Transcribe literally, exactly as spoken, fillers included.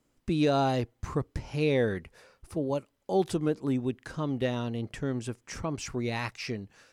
B I prepared for what ultimately would come down in terms of Trump's reaction